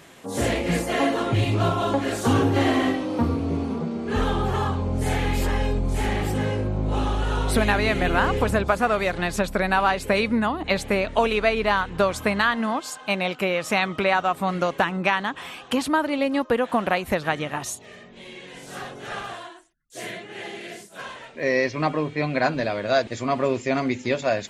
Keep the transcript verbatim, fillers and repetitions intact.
Sé que este domingo porque suena bien, ¿verdad? Pues el pasado viernes se estrenaba este himno, este Oliveira dos Tenanos, en el que se ha empleado a fondo Tangana, que es madrileño pero con raíces gallegas. Es una producción grande, la verdad. Es una producción ambiciosa. Es